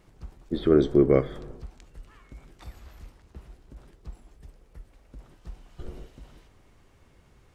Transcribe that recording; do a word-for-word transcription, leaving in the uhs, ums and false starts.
This one is blue buff.